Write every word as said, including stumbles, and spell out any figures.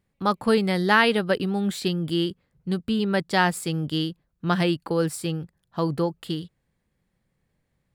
ꯃꯈꯣꯏꯅ ꯂꯥꯏꯔꯕ ꯏꯃꯨꯡꯁꯤꯡꯒꯤ ꯅꯨꯄꯤꯃꯆꯥꯁꯤꯡꯒꯤ ꯃꯍꯩꯀꯣꯜꯁꯤꯡ ꯍꯧꯗꯣꯛꯈꯤ꯫